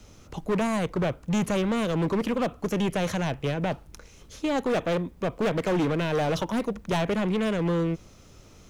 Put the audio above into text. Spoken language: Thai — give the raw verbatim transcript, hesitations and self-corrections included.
พอกูได้กูแบบดีใจมากอะมึงก็ไม่คิดว่าแบบกูจะดีใจขนาดเนี้ยแบบเฮียกูอยากไปแบบกูอยากไปเกาหลีมานานแล้วแล้วเขาก็ให้กูย้ายไปทำที่นั่นอะมึง